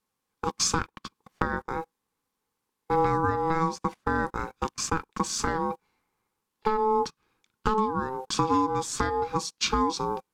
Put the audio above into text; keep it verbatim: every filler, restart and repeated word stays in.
except Father. No one knows the Father except the Son, and anyone to whom the Son has chosen